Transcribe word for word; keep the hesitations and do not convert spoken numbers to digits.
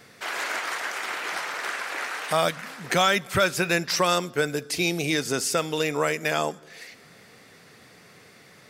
Uh, guide President Trump and the team he is assembling right now